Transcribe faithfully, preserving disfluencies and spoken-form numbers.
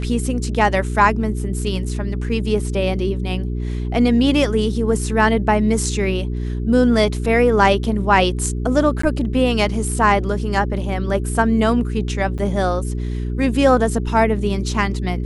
piecing together fragments and scenes from the previous day and evening, and immediately he was surrounded by mystery, moonlit, fairy-like and white, a little crooked being at his side looking up at him like some gnome creature of the hills, revealed as a part of the enchantment.